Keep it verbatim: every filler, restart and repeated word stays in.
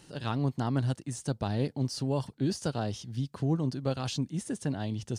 Rang und Namen hat, ist dabei und so auch Österreich. Wie cool und überraschend ist es denn eigentlich, dass